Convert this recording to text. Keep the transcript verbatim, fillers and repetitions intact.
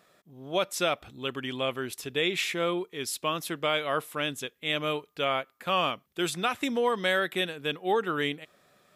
What's up, Liberty lovers? Today's show is sponsored by our friends at ammo dot com. There's nothing more American than ordering